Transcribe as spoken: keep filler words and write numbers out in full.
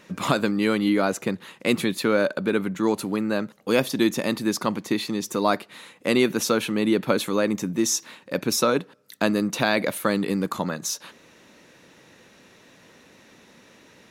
buy them new, and you guys can enter into a, a bit of a draw to win them. All you have to do to enter this competition is to like any of the social media posts relating to this episode and then tag a friend in the comments.